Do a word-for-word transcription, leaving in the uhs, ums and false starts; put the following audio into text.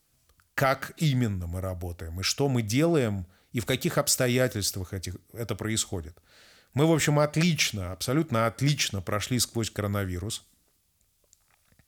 как именно мы работаем, и что мы делаем, и в каких обстоятельствах этих, это происходит. Мы, в общем, отлично, абсолютно отлично прошли сквозь коронавирус.